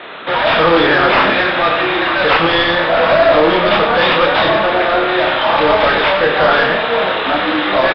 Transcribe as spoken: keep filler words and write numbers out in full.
इसमें दौड़ों में सत्ताईस बच्चे हैं जो पार्टिसिपेट कर रहे हैं।